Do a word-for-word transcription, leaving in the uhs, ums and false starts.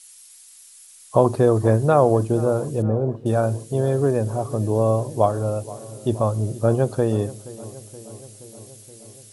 OK OK，那我觉得也没问题啊，因为瑞典它很多玩儿的地方，你完全可以